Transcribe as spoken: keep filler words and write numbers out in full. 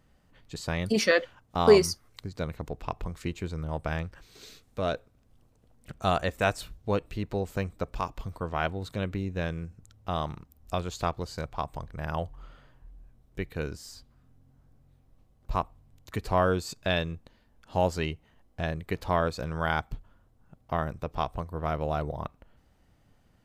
Just saying. He should. Um, Please. He's done a couple pop punk features and they all bang. But uh, if that's what people think the pop punk revival is going to be, then um, I'll just stop listening to pop punk now, because pop guitars and Halsey and guitars and rap aren't the pop punk revival I want.